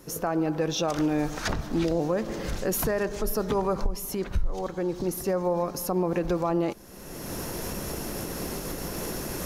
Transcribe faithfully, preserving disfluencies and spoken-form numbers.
Питання державної мови серед посадових осіб органів місцевого самоврядування.